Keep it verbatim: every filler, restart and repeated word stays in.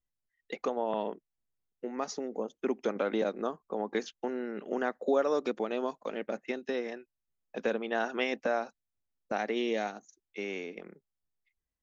Es como un, más un constructo en realidad, ¿no? Como que es un, un acuerdo que ponemos con el paciente en determinadas metas, tareas, eh,